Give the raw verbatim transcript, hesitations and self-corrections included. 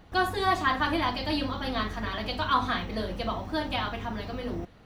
ก็เสื้อฉันคราวที่แล้วแกก็ยืมเอาไปงานคณะแล้วแกก็เอาหายไปเลยแกบอกว่าเพื่อนแกเอาไปทำอะไรก็ไม่รู้